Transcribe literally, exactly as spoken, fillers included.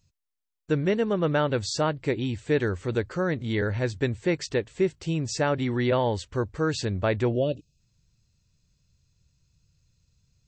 The minimum amount of Sadqa-e-Fitr for the current year has been fixed at fifteen Saudi riyals per person by Dawat